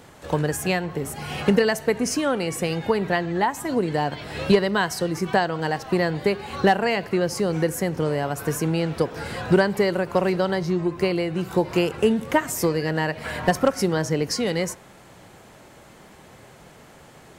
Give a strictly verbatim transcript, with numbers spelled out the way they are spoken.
comerciantes. Entre las peticiones se encuentran la seguridad y además solicitaron al aspirante la reactivación del centro de abastecimiento. Durante el recorrido, Nayib Bukele dijo que en caso de ganar las próximas elecciones,